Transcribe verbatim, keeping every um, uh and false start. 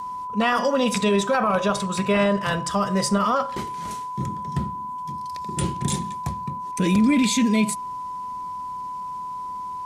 Now all we need to do is grab our adjustables again and tighten this nut up. But you really shouldn't need to